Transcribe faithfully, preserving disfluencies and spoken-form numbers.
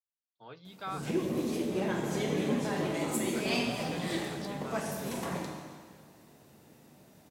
我依家喺